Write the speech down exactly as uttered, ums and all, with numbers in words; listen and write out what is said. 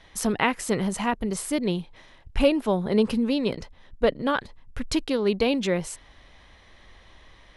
Some accident has happened to Sydney. Painful and inconvenient, but not particularly dangerous.